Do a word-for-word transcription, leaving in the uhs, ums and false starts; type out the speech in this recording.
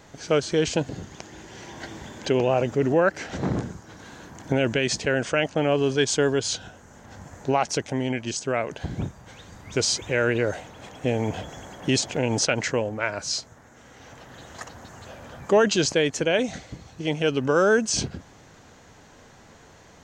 Association do a lot of good work, and they're based here in Franklin, although they service lots of communities throughout this area in eastern central Mass. Gorgeous day today. You can hear the birds.